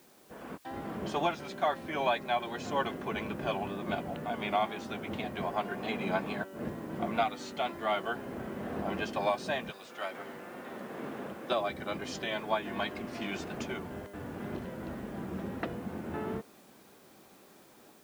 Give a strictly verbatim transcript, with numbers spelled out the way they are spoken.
So what does this car feel like now that we're sort of putting the pedal to the metal? I mean, obviously we can't do one hundred eighty on here. I'm not a stunt driver. I'm just a Los Angeles driver. Though I could understand why you might confuse the two.